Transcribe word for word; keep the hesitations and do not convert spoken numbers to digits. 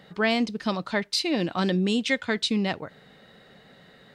brand to become a cartoon on a major Cartoon Network.